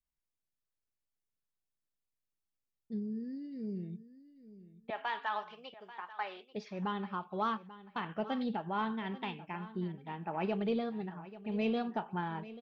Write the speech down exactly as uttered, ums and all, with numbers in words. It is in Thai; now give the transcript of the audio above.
อืมเดี๋ยวป่านจะเอาเทคนิคคุณตั๊กไปไปใช้บ้างนะคะเพราะว่าป่านก็จะมีแบบว่างานแต่งกลางปีเหมือนกันแต่ว่ายังไม่ได้เริ่มเลยนะคะยังไม่ได้เริ่มกลับมา